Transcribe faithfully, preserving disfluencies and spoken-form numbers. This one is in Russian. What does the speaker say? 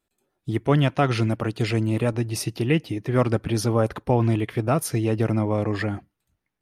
Япония также на протяжении ряда десятилетий твердо призывает к полной ликвидации ядерного оружия.